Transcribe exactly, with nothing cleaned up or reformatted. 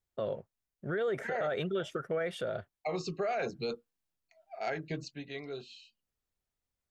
Oh, really? Cro- Yeah, Uh, English for Croatia? I was surprised, but I could speak English